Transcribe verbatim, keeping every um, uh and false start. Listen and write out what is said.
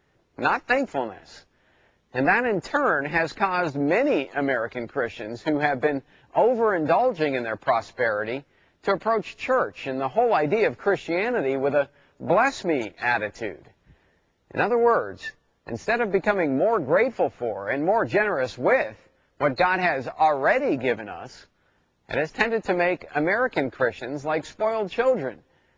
not thankfulness. And that in turn has caused many American Christians who have been overindulging in their prosperity to approach church and the whole idea of Christianity with a bless me attitude. In other words, instead of becoming more grateful for and more generous with what God has already given us, it has tended to make American Christians like spoiled children